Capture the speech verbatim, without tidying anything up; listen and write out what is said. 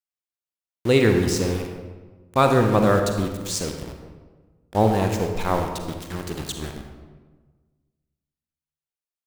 Later we say, father and mother are to be forsaken, all natural power to be counted as ruin.